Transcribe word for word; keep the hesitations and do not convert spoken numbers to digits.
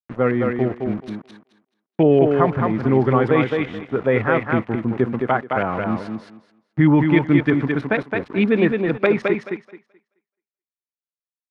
very important for companies and organisations that they have people from different backgrounds who will give them different perspectives, even if the basic